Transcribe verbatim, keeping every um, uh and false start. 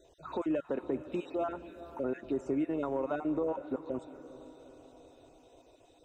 bajo la perspectiva con la que se vienen abordando los conceptos